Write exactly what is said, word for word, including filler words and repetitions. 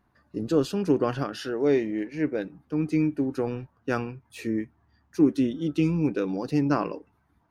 银座松竹广场是位于日本东京都中央区筑地一丁目的摩天大楼。